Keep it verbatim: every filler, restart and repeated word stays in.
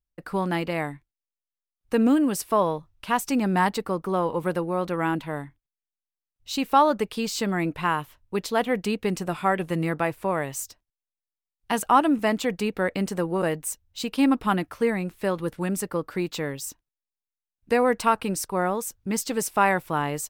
a cool night air. The moon was full, casting a magical glow over the world around her. She followed the Keys' shimmering path, which led her deep into the heart of the nearby forest. As Autumn ventured deeper into the woods, she came upon a clearing filled with whimsical creatures. There were talking squirrels, mischievous fireflies,